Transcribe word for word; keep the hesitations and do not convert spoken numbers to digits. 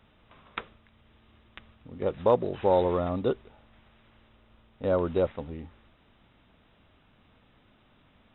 We got bubbles all around it. Yeah, we're definitely